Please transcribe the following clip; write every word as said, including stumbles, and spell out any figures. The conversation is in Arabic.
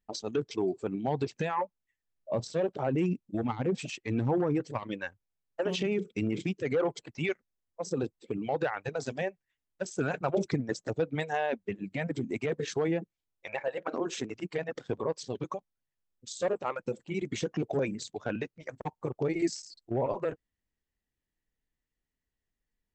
حصلت له في الماضي بتاعه اثرت عليه وما عرفش ان هو يطلع منها. انا مم. شايف ان في تجارب كتير حصلت في الماضي عندنا زمان، بس ان احنا ممكن نستفاد منها بالجانب الايجابي شويه، ان احنا ليه ما نقولش ان دي كانت خبرات سابقه اثرت على تفكيري بشكل كويس وخلتني افكر كويس واقدر